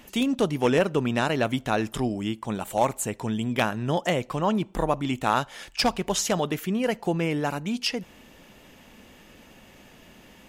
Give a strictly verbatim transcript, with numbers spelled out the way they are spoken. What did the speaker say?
L'istinto di voler dominare la vita altrui, con la forza e con l'inganno, è con ogni probabilità ciò che possiamo definire come la radice